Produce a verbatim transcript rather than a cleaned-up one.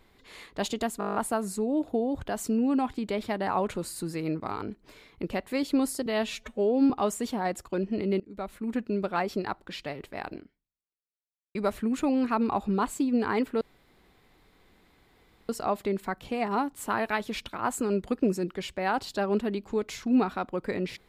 Da steht das Wasser so hoch, dass nur noch die Dächer der Autos zu sehen waren. In Kettwig musste der Strom aus Sicherheitsgründen in den überfluteten Bereichen abgestellt werden. Überflutungen haben auch massiven Einfluss auf den Verkehr. Zahlreiche Straßen und Brücken sind gesperrt, darunter die Kurt-Schumacher-Brücke in St-